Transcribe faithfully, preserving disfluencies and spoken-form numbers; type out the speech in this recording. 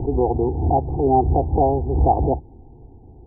Bordeaux, après un passage par